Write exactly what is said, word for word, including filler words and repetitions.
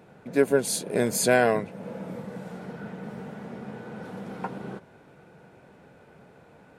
Difference in sound.